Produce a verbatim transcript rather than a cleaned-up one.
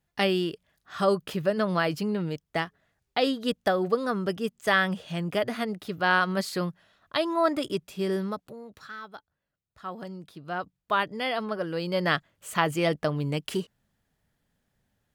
ꯑꯩ ꯍꯧꯈꯤꯕ ꯅꯣꯡꯃꯥꯏꯖꯤꯡ ꯅꯨꯃꯤꯠꯇ ꯑꯩꯒꯤ ꯇꯧꯕ ꯉꯝꯕꯒꯤ ꯆꯥꯡ ꯍꯦꯟꯒꯠꯍꯟꯈꯤꯕ ꯑꯃꯁꯨꯡ ꯑꯩꯉꯣꯟꯗ ꯏꯊꯤꯜ ꯃꯄꯨꯡ ꯐꯥꯕ ꯐꯥꯎꯍꯟꯈꯤꯕ ꯄꯥꯔꯠꯅꯔ ꯑꯃꯒ ꯂꯣꯏꯅꯅ ꯁꯥꯖꯦꯜ ꯇꯧꯃꯤꯟꯅꯈꯤ ꯫